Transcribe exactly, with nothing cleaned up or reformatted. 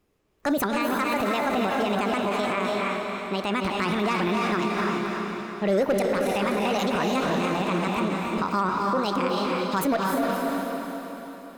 ก็มีสองทางนะครับก็ถึงแล้วก็เป็นบทเรียนในการตั้ง โอ เค อาร์ ในไตรมาสถัดไปให้มันยากกว่านั้นหน่อยหรือคุณจะปรับในไตรมาสนั้นได้เลยอันนี้ขออนุญาตทำงานเลยแล้วกันครับท่านผอ.ผู้อำนวยการหอสมุด